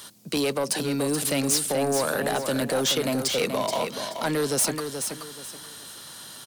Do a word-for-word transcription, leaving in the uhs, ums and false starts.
be able to be move things forward at the negotiating table under the